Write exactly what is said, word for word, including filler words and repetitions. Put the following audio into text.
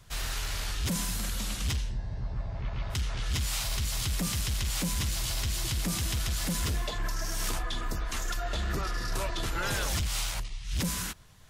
Let's up down.